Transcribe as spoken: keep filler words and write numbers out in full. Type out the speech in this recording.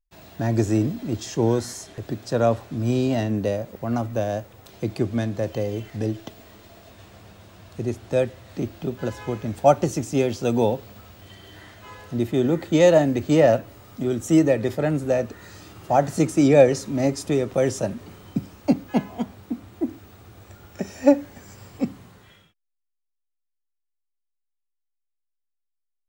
magazine which shows a picture of me and uh, one of the equipment that I built. It is thirty-two plus fourteen, forty-six years ago. And if you look here and here, you will see the difference that forty-six years makes to a person.